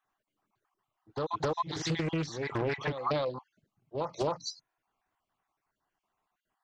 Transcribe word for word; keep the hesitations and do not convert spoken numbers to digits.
Don't series wait well. What? What?